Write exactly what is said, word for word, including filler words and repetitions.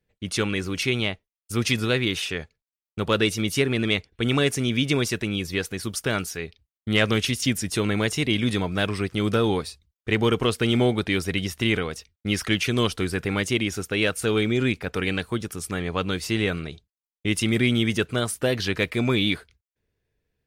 и темное излучение звучит зловеще. Но под этими терминами понимается невидимость этой неизвестной субстанции. Ни одной частицы темной материи людям обнаружить не удалось. Приборы просто не могут ее зарегистрировать. Не исключено, что из этой материи состоят целые миры, которые находятся с нами в одной вселенной. Эти миры не видят нас так же, как и мы их.